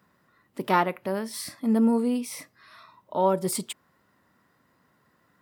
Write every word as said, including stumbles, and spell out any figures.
the characters in the movies or the situation.